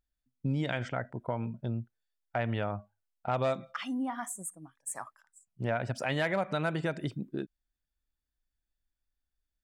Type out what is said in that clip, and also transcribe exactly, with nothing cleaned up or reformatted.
nie einen Schlag bekommen in einem Jahr. Aber ein Jahr hast du es gemacht, das ist ja auch krass. Ja, ich habe es ein Jahr gemacht und dann habe ich gedacht, ich